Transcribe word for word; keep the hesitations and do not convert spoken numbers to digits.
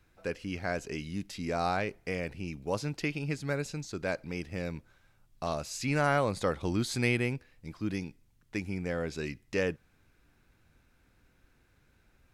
that he has a U T I and he wasn't taking his medicine, so that made him uh, senile and start hallucinating, including thinking there is a dead